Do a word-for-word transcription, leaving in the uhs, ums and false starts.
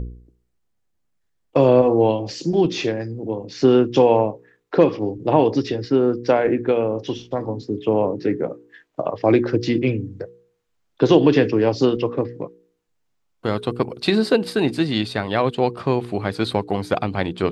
呃，我是目前我是做客服，然后我之前是在一个初创公司做这个呃法律科技运营的，可是我目前主要是做客服啊。不要做客服，其实是是你自己想要做客服，还是说公司安排你做